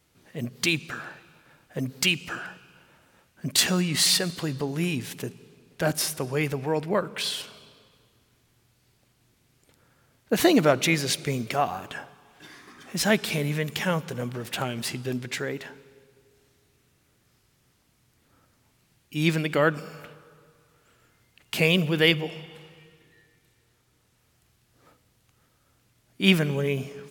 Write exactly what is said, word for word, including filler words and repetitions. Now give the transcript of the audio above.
and deeper and deeper until you simply believe that that's the way the world works. The thing about Jesus being God is I can't even count the number of times he'd been betrayed. Eve in the garden, Cain with Abel. Even when he